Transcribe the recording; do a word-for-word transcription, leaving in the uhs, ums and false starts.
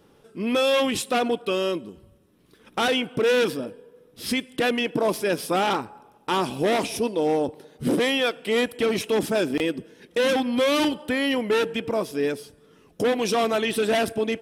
não está multando. A empresa, se quer me processar, arrocha o nó, venha quente que eu estou fazendo. Eu não tenho medo de processo. Como jornalista, já respondi